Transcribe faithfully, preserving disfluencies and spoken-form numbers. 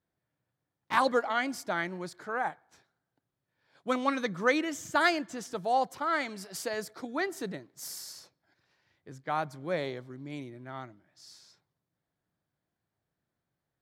Albert Einstein was correct. When one of the greatest scientists of all times says coincidence is God's way of remaining anonymous.